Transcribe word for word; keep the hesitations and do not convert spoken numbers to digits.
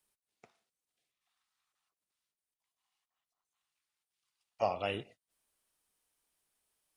Pareil.